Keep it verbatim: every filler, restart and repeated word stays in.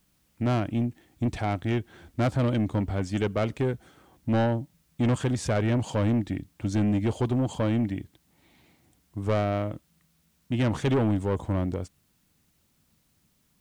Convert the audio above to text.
نه، این این تغییر نه تنها امکان پذیره بلکه ما اینو خیلی سریع هم خواهیم دید، تو زندگی خودمون خواهیم دید و میگم خیلی امیدوار کننده است.